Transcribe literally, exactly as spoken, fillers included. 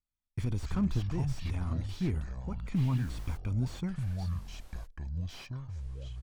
If it has come to this down here, what can one expect on the surface?